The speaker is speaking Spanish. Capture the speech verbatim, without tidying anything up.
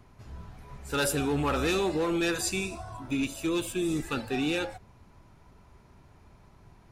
Tras el bombardeo, von Mercy dirigió su infantería